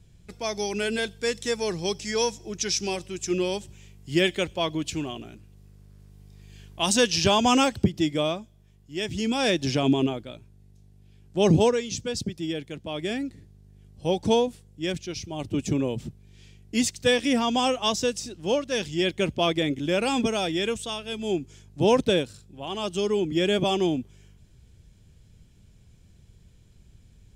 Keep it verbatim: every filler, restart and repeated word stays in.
Երկրպագողներն էլ պետք է որ հոգիով ու ճշմարտությունով երկրպագություն անեն։ Ասեց ժամանակ պիտի գա եւ հիմա է այդ ժամանակը, որ հորը ինչպես պիտի երկրպագենք, հոգով եւ ճշմարտությունով։ Իսկ տեղի համար ասեց որտեղ երկրպագենք, լեռան վրա, Երուսաղեմում, որտեղ, Վանաձորում, Երևանում,